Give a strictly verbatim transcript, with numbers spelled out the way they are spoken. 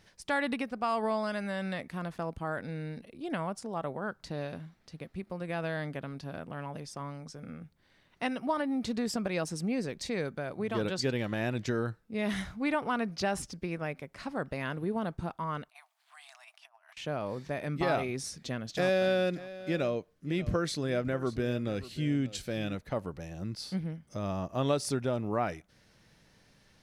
started to get the ball rolling, and then it kind of fell apart. And, you know, it's a lot of work to, to get people together and get them to learn all these songs and, and wanting to do somebody else's music too. But we don't Get a, just getting a manager. Yeah. We don't want to just be like a cover band. We want to put on a really killer show that embodies yeah. Janis Joplin. And, and, you know, me you know, personally, I've never personally, been I've never a huge been a fan of cover bands, mm-hmm. uh, unless they're done right.